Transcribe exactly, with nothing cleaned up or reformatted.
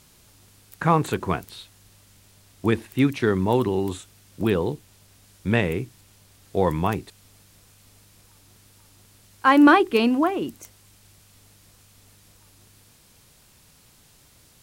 Consequence. With future modals will, may, or might. I might gain weight.